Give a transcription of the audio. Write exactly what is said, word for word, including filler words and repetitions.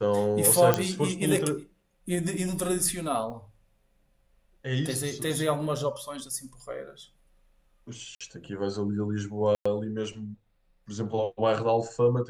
Então, E, ou fora, seja, se fores e, e, pelo... Tra... e, e do tradicional? É isso. Tens aí, tens aí algumas opções assim porreiras? Isto aqui vais ali a Lisboa, ali mesmo, por exemplo, ao bairro da Alfama,